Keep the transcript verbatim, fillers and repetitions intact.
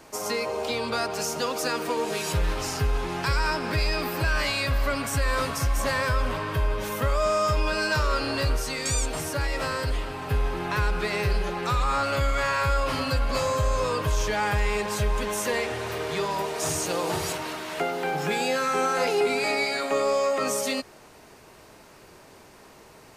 Thinking about there's no time for regrets. I've been flying from town to town, from London to Taiwan. I've been all around the globe trying to protect your soul. We are